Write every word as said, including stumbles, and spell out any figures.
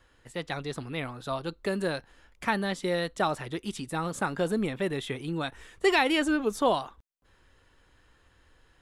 在讲解什么内容的时候，就跟着看那些教材，就一起这样上课，是免费的学英文。这个 idea 是不是不错？